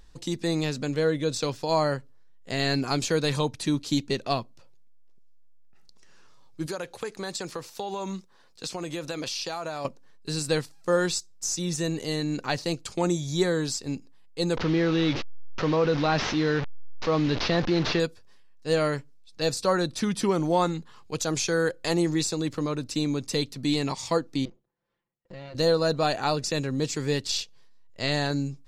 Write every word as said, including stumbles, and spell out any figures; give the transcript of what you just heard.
Keeping has been very good so far, and I'm sure they hope to keep it up. We've got a quick mention for Fulham. Just want to give them a shout-out. This is their first season in, I think, twenty years in, in the Premier League. Promoted last year from the Championship. They are they have started two two and one, which I'm sure any recently promoted team would take to be in a heartbeat. They are led by Alexander Mitrovic, and